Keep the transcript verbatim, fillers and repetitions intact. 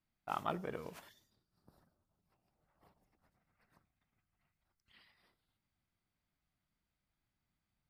Estaba mal, pero...